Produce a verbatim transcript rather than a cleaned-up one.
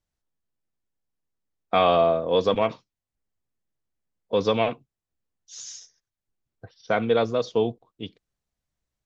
Aa, o zaman o zaman s- sen biraz daha soğuk